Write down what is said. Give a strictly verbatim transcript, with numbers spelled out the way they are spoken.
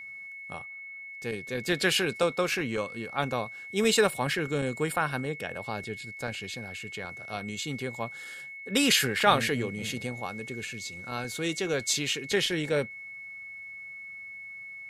啊，对对，这这是都都是有有按照，因为现在皇室跟规范还没改的话，就是暂时现在是这样的啊，女性天皇历史上是有女性天皇的这个事情啊，所以这个其实这是一个